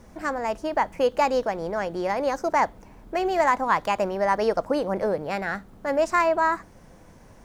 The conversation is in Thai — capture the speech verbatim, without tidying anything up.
ทำอะไรที่แบบทรีตแกดีกว่านี้หน่อยดีแล้วเนี้ยคือแบบไม่มีเวลาโทรหาแกแต่มีเวลาไปอยู่กับผู้หญิงคนอื่นเนี้ยนะมันไม่ใช่ปะ